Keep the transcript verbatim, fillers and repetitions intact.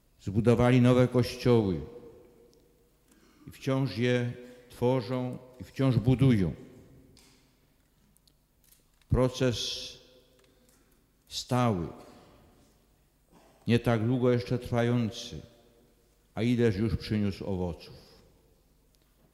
Zbudowali nowe kościoły i wciąż je tworzą i wciąż budują. Proces stały, nie tak długo jeszcze trwający, a ileż już przyniósł owoców.